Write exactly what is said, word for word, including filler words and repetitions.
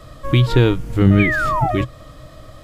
Wheater vermouth, which